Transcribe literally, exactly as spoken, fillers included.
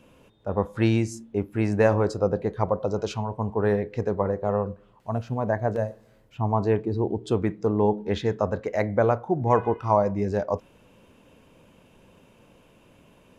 তারপর ফ্রিজ, এই ফ্রিজ দেওয়া হয়েছে তাদেরকে খাবারটা যাতে সংরক্ষণ করে খেতে পারে, কারণ অনেক সময় দেখা যায় সমাজের কিছু উচ্চবিত্ত লোক এসে তাদেরকে একবেলা খুব ভরপুর খাওয়ায় দিয়ে যায়।